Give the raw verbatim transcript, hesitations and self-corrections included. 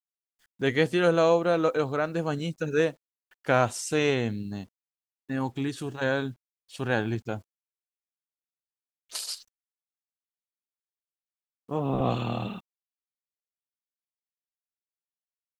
¿De qué estilo es la obra Lo- Los grandes bañistas de Casem? Neoclis surreal, surrealista. Ah,